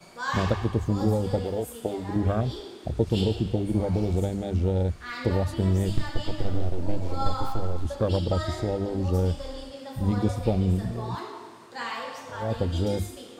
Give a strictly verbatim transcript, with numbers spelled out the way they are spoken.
No a takto to fungovalo tak rok, pol druhá a po tom roku, pol druhá bolo zrejme, že to vlastne nie je potrebné robiť, že Bratislava zostáva Bratislavou, že nikto si tam... Ja, takže